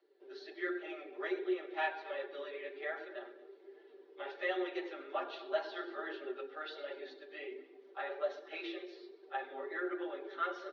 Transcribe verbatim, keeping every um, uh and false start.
The severe pain greatly impacts my ability to care for them. My family gets a much lesser version of the person I used to be. I have less patience, I'm more irritable and constantly